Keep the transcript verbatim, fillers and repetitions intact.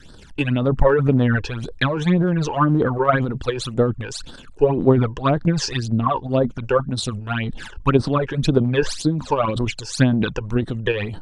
In another part of the narrative, Alexander and his army arrive at a place of darkness, quote, where the blackness is not like the darkness of night, but is like unto the mists and clouds which descend at the break of day.